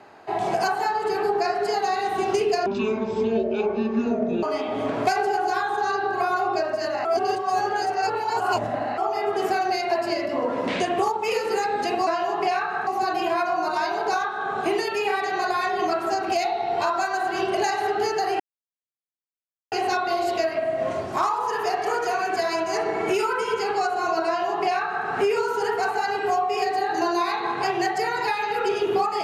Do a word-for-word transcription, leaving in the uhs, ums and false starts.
असांजो जेको कल्चर आहे सिंधी कल्चर पंज हज़ार साल पुराणो कल्चर आहे उनमें ॾिसण में अचे थो त टोपी हज़रत जेको आहियूं पिया असां ॾिहाड़ो मल्हायूं था हिन ॾिहाड़े मल्हाइण जो मक़सद खे आका नसरीन इलाही सुठे तरीक़े सां पेश करे ऐं सिर्फ़ु एतिरो चवणु चाहींदसि इहो ॾींहुं जेको असां मल्हायूं पिया इहो सिर्फ़ु असांजी टोपी हज़रत मल्हाइण ऐं नचण ॻाइण जो ॾींहुं कोन्हे।